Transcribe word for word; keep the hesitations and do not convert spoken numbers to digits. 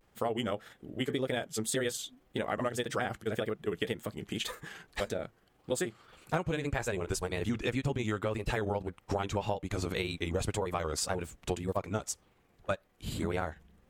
for all we know, we could be looking at some serious, you know, I'm not going to say the draft because I feel like it would, it would get him fucking impeached. But uh, we'll see. I don't put anything past anyone at this point, man. If you if you told me a year ago the entire world would grind to a halt because of a, a respiratory virus, I would have told you you were fucking nuts. But here we are.